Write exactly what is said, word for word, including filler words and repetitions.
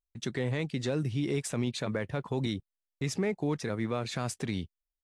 चुके हैं कि जल्द ही एक समीक्षा बैठक होगी। इसमें कोच रविवार शास्त्री,